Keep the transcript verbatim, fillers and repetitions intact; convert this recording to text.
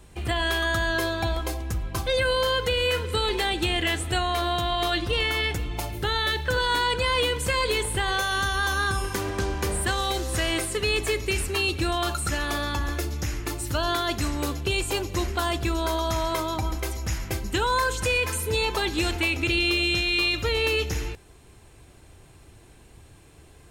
Там любим вольное раздолье, поклоняемся лесам. Солнце светит и смеется, свою песенку поет. Дождик с неба льет игривый.